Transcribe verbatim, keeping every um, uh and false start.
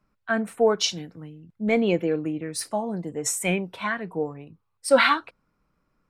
Unfortunately, many of their leaders fall into this same category. So how